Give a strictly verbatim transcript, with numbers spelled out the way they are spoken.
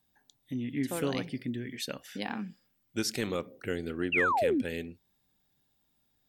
And you, you totally. feel like you can do it yourself. Yeah. This came up during the Rebuild campaign.